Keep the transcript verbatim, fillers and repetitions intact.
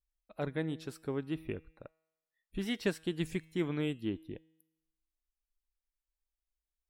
органического дефекта. Физически дефективные дети.